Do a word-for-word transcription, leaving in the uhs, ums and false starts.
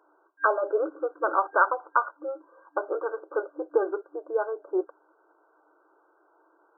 Allerdings muss man auch darauf achten, was unter das Prinzip der Subsidiarität